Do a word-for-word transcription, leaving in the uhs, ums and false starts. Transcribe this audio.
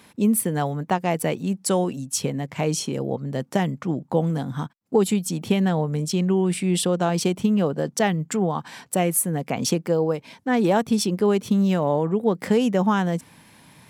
因此呢，我们大概在一周以前呢，开启了我们的赞助功能哈。过去几天呢，我们已经陆陆续续收到一些听友的赞助啊，再一次呢，感谢各位。那也要提醒各位听友，如果可以的话呢，